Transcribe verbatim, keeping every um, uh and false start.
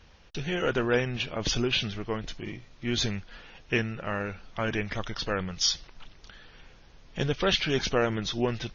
So here are the range of solutions we're going to be using in our iodine clock experiments. In the first three experiments, one to